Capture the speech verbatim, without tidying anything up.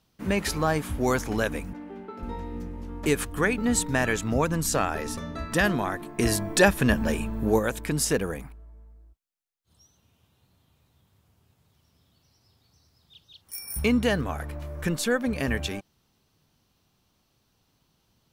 makes life worth living. If greatness matters more than size, Denmark is definitely worth considering. In Denmark, conserving energy